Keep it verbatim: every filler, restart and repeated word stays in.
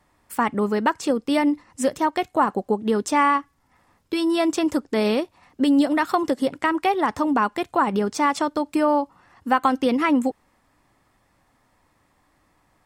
phạt đối với Bắc Triều Tiên dựa theo kết quả của cuộc điều tra. Tuy nhiên, trên thực tế, Bình Nhưỡng đã không thực hiện cam kết là thông báo kết quả điều tra cho Tokyo và còn tiến hành vụ